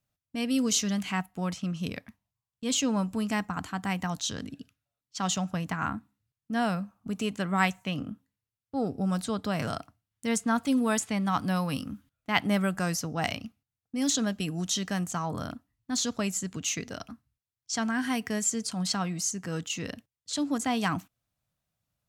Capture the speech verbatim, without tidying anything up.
Maybe we shouldn't have brought him here. 也许我们不应该把他带到这里。小熊回答 No, we did the right thing. 不，我们做对了。There's nothing worse than not knowing. That never goes away. 没有什么比无知更糟了，那是挥之不去的。小男孩格斯从小与世隔绝，生活在养